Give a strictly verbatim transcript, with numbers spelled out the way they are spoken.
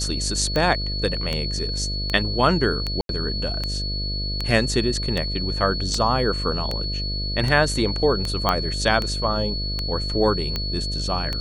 suspect that it may exist and wonder whether it does. Hence, it is connected with our desire for knowledge and has the importance of either satisfying or thwarting this desire.